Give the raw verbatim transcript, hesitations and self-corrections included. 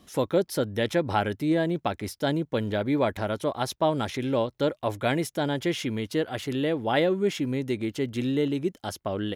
फकत सद्याच्या भारतीय आनी पाकिस्तानी पंजाबी वाठाराचो आस्पाव नाशिल्लो तर अफगाणिस्तानाचे शिमेचेर आशिल्ले वायव्य शिमे देगेचे जिल्हे लेगीत आस्पावल्ले.